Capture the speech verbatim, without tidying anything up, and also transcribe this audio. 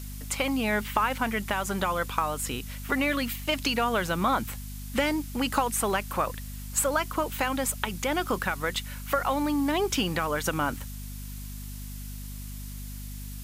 A ten-year, five hundred thousand dollars policy for nearly fifty dollars a month. Then we called SelectQuote. SelectQuote found us identical coverage for only nineteen dollars a month.